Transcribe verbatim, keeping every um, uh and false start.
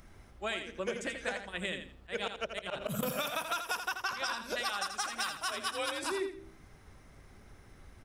Wait, let me take back my hint. Hang on, hang on. hang on, hang on, just hang on. Wait, what is he?